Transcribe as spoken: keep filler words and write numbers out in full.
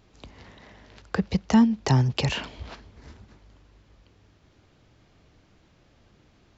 капитан танкер